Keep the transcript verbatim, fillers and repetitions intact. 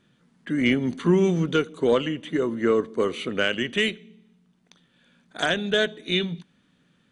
to improve the quality of your personality, and that imp